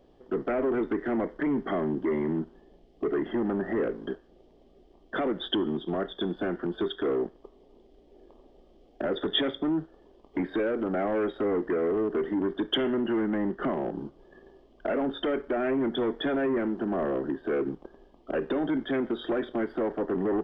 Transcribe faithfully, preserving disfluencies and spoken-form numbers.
The battle has become a ping-pong game with a human head. College students marched in San Francisco. As for Chessman, he said an hour or so ago that he was determined to remain calm. I don't start dying until ten a m tomorrow, he said. I don't intend to slice myself up in little